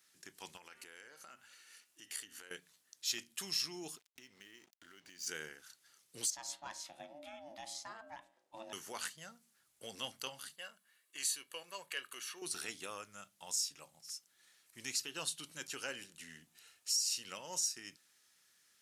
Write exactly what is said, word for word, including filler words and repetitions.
pendant la guerre, écrivait « J'ai toujours aimé le désert. On s'assoit sur une dune de sable, on ne voit rien, on n'entend rien, et cependant quelque chose rayonne en silence. » Une expérience toute naturelle du silence et